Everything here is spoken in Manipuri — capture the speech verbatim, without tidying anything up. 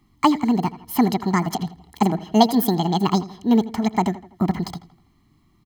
ꯑꯩ ꯑꯃꯟꯕꯗ ꯁꯃꯨꯗ꯭ꯔ ꯈꯣꯡꯕꯥꯜꯗ ꯆꯠꯂꯨꯏ, ꯑꯗꯨꯕꯨ ꯂꯩꯆꯤꯟꯁꯤꯡꯒꯤ ꯂꯝꯃꯦꯠꯅ ꯑꯩ ꯅꯨꯃꯤꯠ ꯊꯣꯛꯂꯛꯄ ꯑꯗꯨ ꯎꯕ ꯐꯪꯈꯤꯗꯦ꯫